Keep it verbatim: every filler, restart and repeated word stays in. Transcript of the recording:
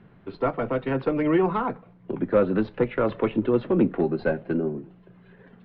The stuff, I thought you had something real hot. Well, because of this picture, I was pushing to a swimming pool this afternoon.